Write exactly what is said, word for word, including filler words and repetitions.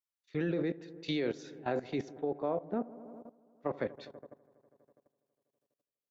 filled with tears as he spoke of the prophet.